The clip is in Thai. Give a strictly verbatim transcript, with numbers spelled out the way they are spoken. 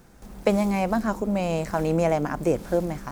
เป็นยังไงบ้างคะคุณเมย์คราวนี้มีอะไรมาอัปเดตเพิ่มไหมคะ